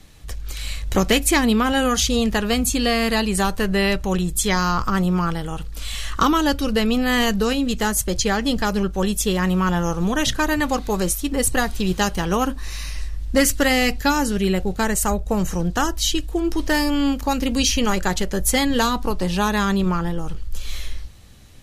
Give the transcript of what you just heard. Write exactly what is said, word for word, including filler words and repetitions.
protecția animalelor și intervențiile realizate de Poliția Animalelor. Am alături de mine doi invitați speciali din cadrul Poliției Animalelor Mureș care ne vor povesti despre activitatea lor, despre cazurile cu care s-au confruntat și cum putem contribui și noi ca cetățeni la protejarea animalelor.